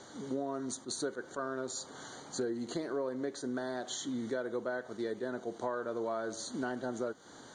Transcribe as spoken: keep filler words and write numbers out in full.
one specific furnace, so you can't really mix and match. You got to go back with the identical part, otherwise nine times out of